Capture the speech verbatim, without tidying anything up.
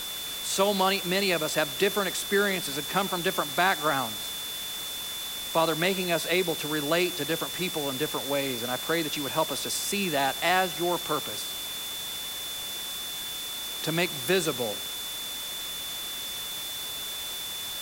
So many, many of us have different experiences and come from different backgrounds. Father, making us able to relate to different people in different ways. And I pray that you would help us to see that as your purpose, to make visible